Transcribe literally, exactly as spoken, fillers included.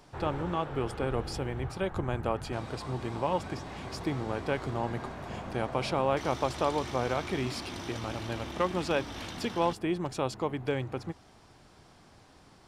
Tā nu atbilst Eiropas Savienības rekomendācijām, kas mudina valstis stimulēt ekonomiku. Tajā pašā laikā pastāvot vairāki riski, piemēram, nevar prognozēt, cik valstī izmaksās Covid deviņpadsmit.